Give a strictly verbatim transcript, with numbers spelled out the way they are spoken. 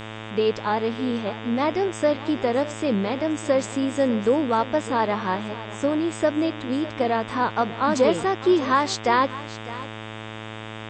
Date आ रही है। Madam sir की तरफ से मैडम सर सीजन दो वापस आ रहा है। सोनी सब ने ट्वीट करा था अब आ जैसा कि हैश टैग